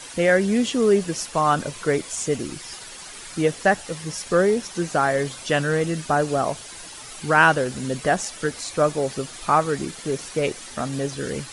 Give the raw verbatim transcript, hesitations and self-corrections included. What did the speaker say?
They are usually the spawn of great cities, the effect of the spurious desires generated by wealth, rather than the desperate struggles of poverty to escape from misery.